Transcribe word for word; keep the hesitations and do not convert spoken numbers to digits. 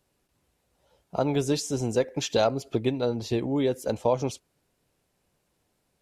Angesichts des Insektensterbens beginnt an der T U jetzt ein Forschungsprojekt